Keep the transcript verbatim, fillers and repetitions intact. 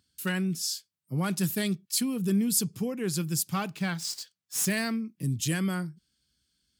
Friends, I want to thank two of the new supporters of this podcast, Sam and Gemma.